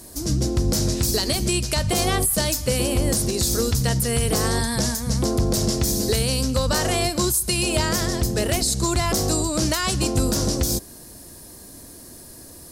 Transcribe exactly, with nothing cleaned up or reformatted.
Lanetik atera zaitez disfrutatzera, lehengo barre guztiak berreskuratu nahi ditu.